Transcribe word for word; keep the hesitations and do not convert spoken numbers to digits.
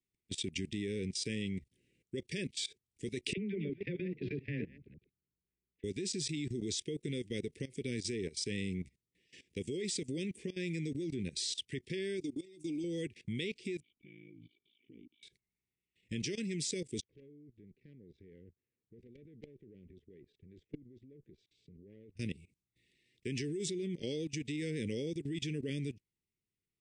of Judea, and saying, Repent, for the kingdom of heaven is at hand. For this is he who was spoken of by the prophet Isaiah, saying, The voice of one crying in the wilderness, Prepare the way of the Lord, make his paths straight. And John himself was clothed in camel's hair, with a leather belt around his waist, and his food was locusts and wild honey. Then Jerusalem, all Judea, and all the region around the